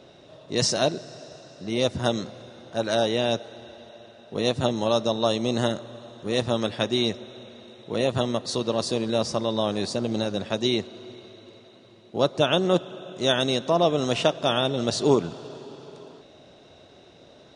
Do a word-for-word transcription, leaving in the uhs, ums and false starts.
يسأل ليفهم الآيات ويفهم مراد الله منها ويفهم الحديث ويفهم مقصود رسول الله صلى الله عليه وسلم من هذا الحديث. والتعنت يعني طلب المشقة على المسؤول،